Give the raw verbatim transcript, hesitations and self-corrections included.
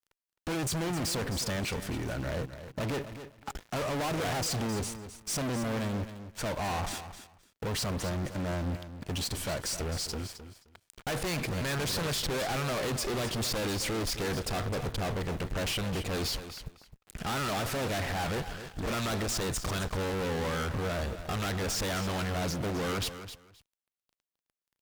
But it's mainly circumstantial for you then, right? Like it, a, a lot of it has to do with Sunday morning felt off or something, and then it just affects the rest of. I think, man, there's so much to it. I don't know. It's it, like you said, it's really scary to talk about the topic of depression because I don't know. I feel like I have it, but I'm not gonna say it's clinical or right. I'm not gonna say I'm the one who has it the worst.